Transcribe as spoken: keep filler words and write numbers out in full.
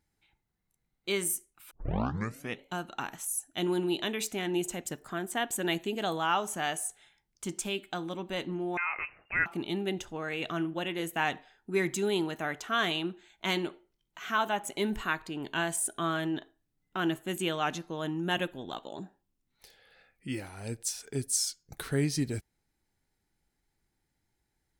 is benefit of us. And when we understand these types of concepts, and I think it allows us to take a little bit more an inventory on what it is that we're doing with our time and how that's impacting us on on a physiological and medical level. Yeah, it's it's crazy to